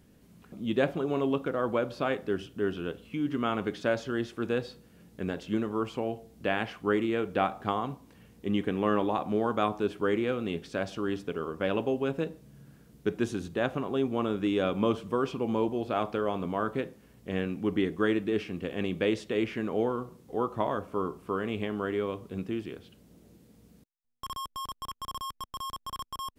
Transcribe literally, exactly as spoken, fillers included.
You definitely want to look at our website. There's, there's a huge amount of accessories for this, and that's universal dash radio dot com. And you can learn a lot more about this radio and the accessories that are available with it. But this is definitely one of the uh, most versatile mobiles out there on the market, and would be a great addition to any base station or, or car for, for any ham radio enthusiast.